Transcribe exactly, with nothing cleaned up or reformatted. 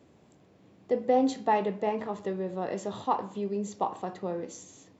the bench by the bank of the river is a hot viewing spot for tourists